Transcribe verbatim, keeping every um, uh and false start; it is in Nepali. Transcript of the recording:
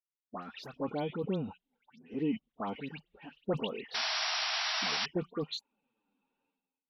बाख्रा पकाएको त धेरै पाकेर फ्याक्क परेछ।